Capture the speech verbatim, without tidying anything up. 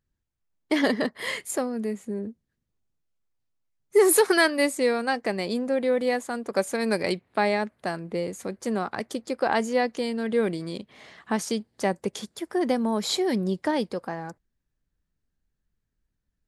そうです。そうなんですよ。なんかね、インド料理屋さんとかそういうのがいっぱいあったんで、そっちの、あ、結局アジア系の料理に走っちゃって、結局でも週にかいとか